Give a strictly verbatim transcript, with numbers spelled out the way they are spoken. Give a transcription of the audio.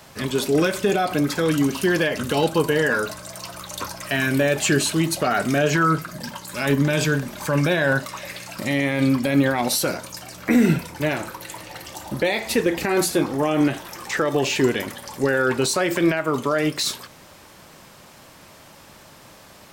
And just lift it up until you hear that gulp of air. And that's your sweet spot. Measure, I measured from there, and then you're all set. Now, back to the constant run troubleshooting, where the siphon never breaks.